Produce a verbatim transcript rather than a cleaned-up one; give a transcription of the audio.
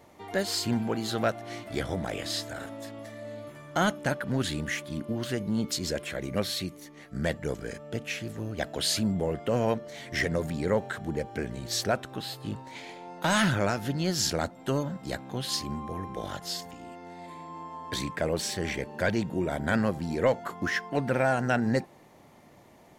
pes symbolizovat jeho majestát. A tak mu římští úředníci začali nosit medové pečivo jako symbol toho, že nový rok bude plný sladkosti a hlavně zlato jako symbol bohatství. Říkalo se, že Kaligula na nový rok už od rána ne...